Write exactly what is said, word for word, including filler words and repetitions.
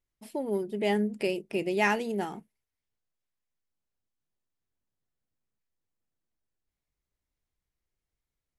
父母这边给给的压力呢？